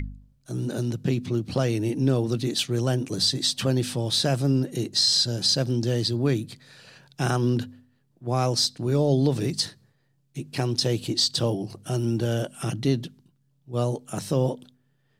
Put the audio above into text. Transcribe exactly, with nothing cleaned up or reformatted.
and and the people who play in it know that it's relentless. It's twenty-four seven, it's uh, seven days a week. And whilst we all love it, it can take its toll. And uh, I did, well, I thought